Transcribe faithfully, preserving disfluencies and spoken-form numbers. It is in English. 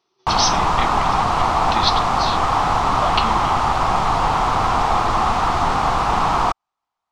to see everything from a distance, like you do.